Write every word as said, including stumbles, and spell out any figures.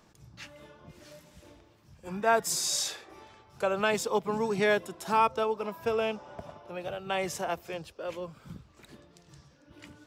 And that's got a nice open root here at the top that we're gonna fill in. Then we got a nice half inch bevel.